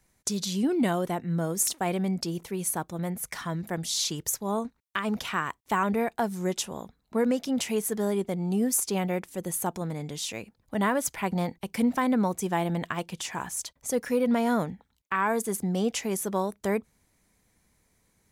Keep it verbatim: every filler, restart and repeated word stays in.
Did you know that most vitamin D three supplements come from sheep's wool? I'm Kat, founder of Ritual. We're making traceability the new standard for the supplement industry. When I was pregnant, I couldn't find a multivitamin I could trust, so I created my own. Ours is made traceable, third